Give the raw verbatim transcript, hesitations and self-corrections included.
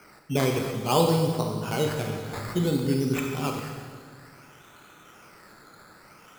bij de verbouwing van een huis zijn verschillende dingen beschadigd.